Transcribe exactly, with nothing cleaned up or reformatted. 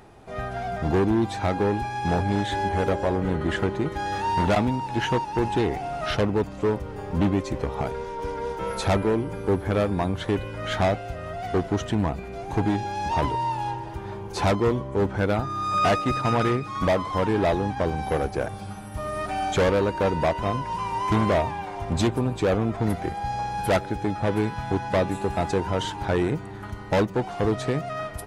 গরু, ছাগল, মহিষ, ভেড়া পালনের বিষয়টি গ্রামীণ কৃষক পর্যায়ে সর্বত্র বিবেচিত হয়। ছাগল ও ভেড়ার মাংসের স্বাদ ও পুষ্টিমান খুবই ভালো। ছাগল ও ভেড়া একই খামারে বা ঘরে লালন পালন করা যায়। চর এলাকার বাতান কিংবা যে কোনো চারণভূমিতে প্রাকৃতিকভাবে উৎপাদিত কাঁচা ঘাস খাইয়ে অল্প খরচে